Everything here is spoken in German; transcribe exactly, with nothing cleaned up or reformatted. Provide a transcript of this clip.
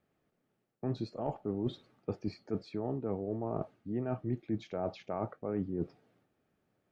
Uns ist auch bewusst, dass die Situation der Roma je nach Mitgliedstaat stark variiert.